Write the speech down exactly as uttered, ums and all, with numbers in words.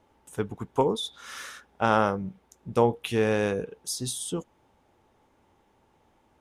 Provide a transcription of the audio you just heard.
fait beaucoup de pauses. Euh, donc, euh, c'est sûr